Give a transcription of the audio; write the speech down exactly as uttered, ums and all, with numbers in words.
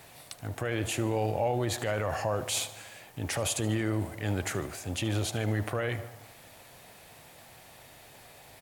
and pray that you will always guide our hearts in trusting you in the truth. In Jesus' name we pray.